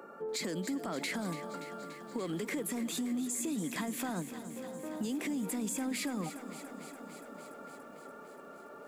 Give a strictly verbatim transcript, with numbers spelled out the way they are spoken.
成都宝创，我们的客餐厅现已开放，您可以在销售